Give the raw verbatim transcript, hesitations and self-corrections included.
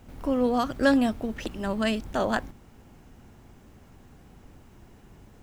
กูรู้ว่าเรื่องเนี้ยกูผิดนะเว้ยแต่ว่า